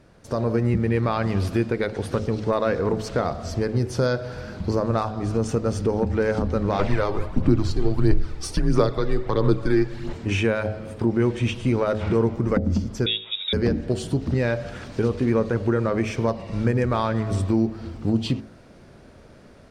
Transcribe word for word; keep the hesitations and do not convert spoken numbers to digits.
Stanovení minimální mzdy, tak jak ostatně ukládá evropská směrnice. To znamená, my jsme se dnes dohodli a ten vládní návrh putuje do sněmovny s těmi základními parametry, že v průběhu příštích let do roku dva tisíce devět postupně v jednotlivých letech budeme navyšovat minimální mzdu vůči